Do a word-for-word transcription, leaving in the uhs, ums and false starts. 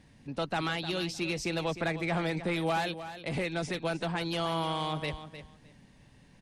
Totamayo y sigue siendo pues prácticamente igual, eh, no sé cuántos años después.